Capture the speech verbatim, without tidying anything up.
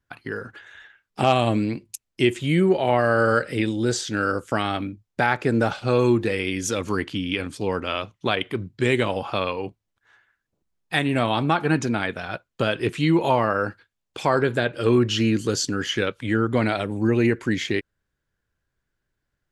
here. Um, if you are a listener from back in the Ho days of Ricky in Florida, like big ol' Ho, and, you know, I'm not going to deny that, but if you are part of that O G listenership, you're going to really appreciate